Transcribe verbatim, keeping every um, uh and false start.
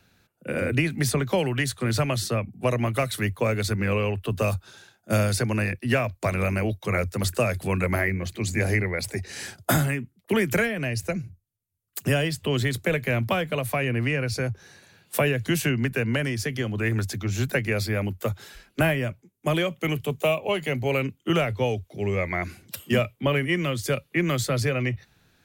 missä oli kouludisko, niin samassa varmaan kaksi viikkoa aikaisemmin oli ollut tota, semmoinen japanilainen ukko näyttämässä taekwondo. Mä innostuin sitä ihan hirveästi. Tulin treeneistä ja istuin siis pelkään paikalla faijani vieressä ja faija kysyy, miten meni. Sekin on muuten ihmiset, se kysyy sitäkin asiaa, mutta näin. Ja mä olin oppinut tota oikean puolen yläkoukkuun lyömään. Ja mä olin innoissaan, innoissaan siellä, niin